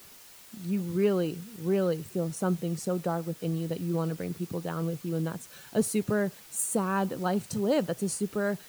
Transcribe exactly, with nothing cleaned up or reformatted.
you really, really feel something so dark within you that you want to bring people down with you. And that's a super sad life to live. That's a super